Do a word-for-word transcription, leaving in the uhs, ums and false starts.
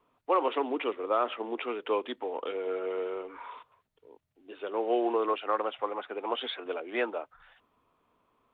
Bueno, pues son muchos, ¿verdad? Son muchos de todo tipo. Eh, desde luego, uno de los enormes problemas que tenemos es el de la vivienda.